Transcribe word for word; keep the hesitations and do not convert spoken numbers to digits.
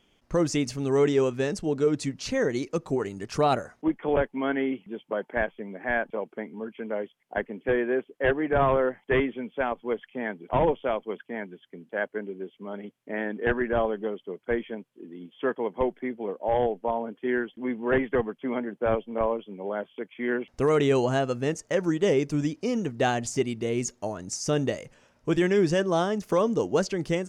Proceeds from the rodeo events will go to charity, according to Trotter. We collect money just by passing the hat, sell pink merchandise. I can tell you this, every dollar stays in Southwest Kansas. All of Southwest Kansas can tap into this money, and every dollar goes to a patient. The Circle of Hope people are all volunteers. We've raised over two hundred thousand dollars in the last six years. The rodeo will have events every day through the end of Dodge City Days on Sunday. With your news headlines from the Western Kansas